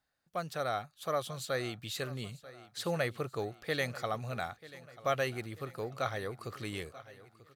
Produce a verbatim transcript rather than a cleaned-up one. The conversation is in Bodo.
पान्चारा सरासनस्रायै बिसोरनि सौनायफोरखौ फेलें खालामहोना बादायगिरिफोरखौ गाहायाव खोख्लैयो।